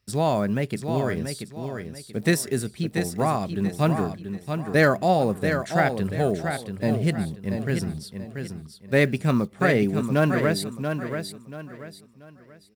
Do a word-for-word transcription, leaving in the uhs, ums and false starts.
law and make it glorious. Make it glorious. But this is a people robbed and plundered. They are all of them trapped in holes and hidden in prisons. They have become a prey with none to rescue.